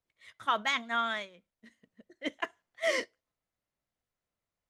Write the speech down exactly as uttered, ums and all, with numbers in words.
ขอแบ่งหน่อย